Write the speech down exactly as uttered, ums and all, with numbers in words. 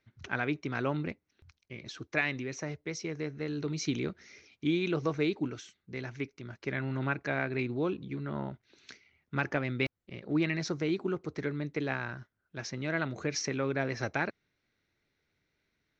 a la víctima, al hombre, eh, sustraen diversas especies desde el domicilio y los dos vehículos de las víctimas, que eran uno marca Great Wall y uno marca B M W. Eh, huyen en esos vehículos. Posteriormente la, la señora, la mujer, se logra desatar